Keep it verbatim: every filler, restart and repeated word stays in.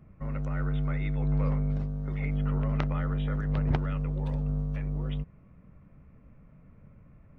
Coronavirus, my evil clone, who hates coronavirus, everybody around the world, and worst.